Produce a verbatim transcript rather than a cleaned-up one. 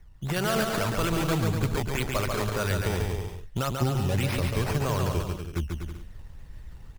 జనాల చెంపల మీద ముద్దు పెట్టి పలకరించాలంటే నాకు మరీ సంతోషంగా ఉండదు.